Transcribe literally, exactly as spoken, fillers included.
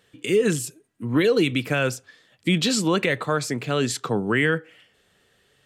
is really because if you just look at Carson Kelly's career,